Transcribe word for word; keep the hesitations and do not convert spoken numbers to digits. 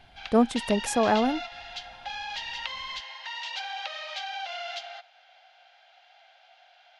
Don't you think so, Ellen?